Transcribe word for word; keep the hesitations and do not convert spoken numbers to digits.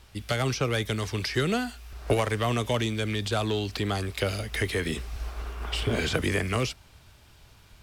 I pagar un servei que no funciona o arribar a un acord i indemnitzar l'últim any que, que quedi. És, és evident, no?